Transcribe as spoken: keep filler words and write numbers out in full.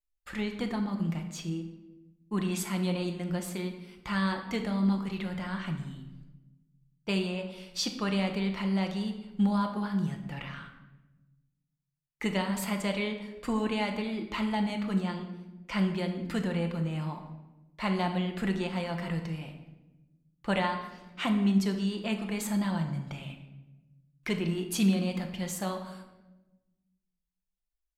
풀을 뜯어먹음 같이 우리 사면에 있는 것을 다 뜯어먹으리로다 하니 때에 십볼의 아들 발락이 모압 왕이었더라. 그가 사자를 부올의 아들 발람의 본향 강변 부돌에 보내어 발람을 부르게 하여 가로되 보라, 한 민족이 애굽에서 나왔는데 그들이 지면에 덮여서